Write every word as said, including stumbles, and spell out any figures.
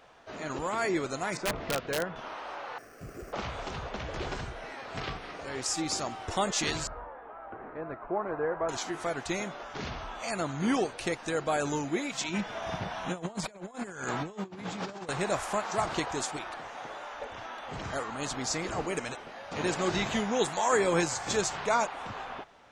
And Ryu with a nice uppercut there. There you see some punches in the corner there by the Street Fighter team. And a mule kick there by Luigi. You know, one's got to wonder, will Luigi be able to hit a front drop kick this week? That remains to be seen. Oh, wait a minute. It is no D Q rules. Mario has just got